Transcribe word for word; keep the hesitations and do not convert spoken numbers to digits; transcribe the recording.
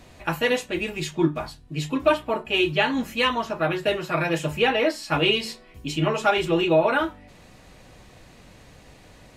Hacer es pedir disculpas. Disculpas porque ya anunciamos a través de nuestras redes sociales, sabéis, y si no lo sabéis lo digo ahora,